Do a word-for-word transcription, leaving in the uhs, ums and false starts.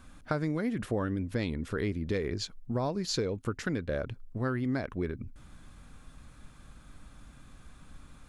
Having waited for him in vain for eighty days, Raleigh sailed for Trinidad, where he met Whiddon.